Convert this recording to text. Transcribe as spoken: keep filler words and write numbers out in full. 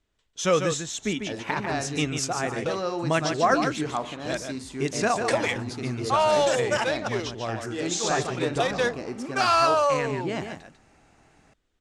So, so this, this speech happens inside a much larger speech itself happens inside a much larger cycle. No! And yet,